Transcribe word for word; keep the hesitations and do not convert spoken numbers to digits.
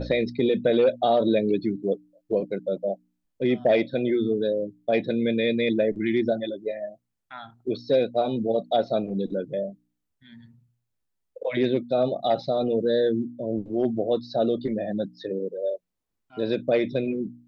Science के लिए पहले आर लैंग्वेज यूज हुआ हुआ करता था, अभी हाँ पाइथन यूज हो रहा है, पाइथन में नए नए लाइब्रेरीज आने लगे हैं, हाँ। उससे काम बहुत आसान होने लगा है। हम्म और ये जो काम आसान हो रहा है वो बहुत सालों की मेहनत से हो रहा है। हाँ जैसे पाइथन